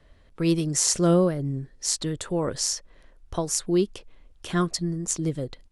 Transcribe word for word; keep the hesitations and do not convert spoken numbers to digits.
Breathing slow and stertorous, pulse weak, countenance livid.